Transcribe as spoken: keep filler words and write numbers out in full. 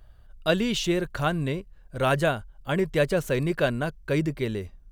अली शेर खानने राजा आणि त्याच्या सैनिकांना कैद केले.